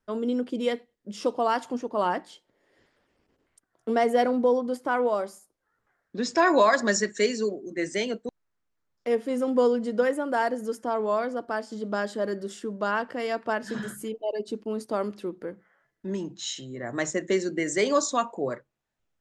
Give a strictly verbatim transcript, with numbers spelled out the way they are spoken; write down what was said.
Então o menino queria de chocolate com chocolate, mas era um bolo do Star Wars. Do Star Wars? Mas você fez o, o desenho tudo? Eu fiz um bolo de dois andares do Star Wars, a parte de baixo era do Chewbacca e a parte de cima era tipo um Stormtrooper. Mentira, mas você fez o desenho ou só a cor?